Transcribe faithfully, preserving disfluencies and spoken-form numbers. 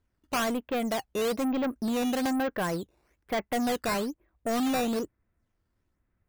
പാലിക്കേണ്ട ഏതെങ്കിലും നിയന്ത്രണങ്ങൾക്കായി, ചട്ടങ്ങൾക്കായി ഓൺലൈനിൽ